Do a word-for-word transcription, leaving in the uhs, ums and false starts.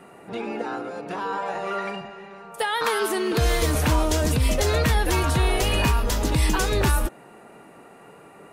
Diamonds and dance floors in every dream.